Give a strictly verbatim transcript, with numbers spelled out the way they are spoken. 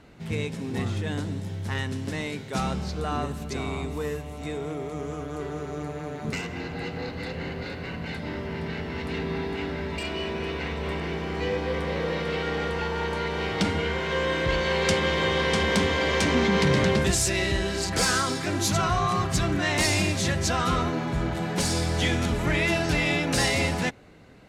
Ignition, and may God's love Lift be off. With you. This is ground control to Major Tom. You've really made the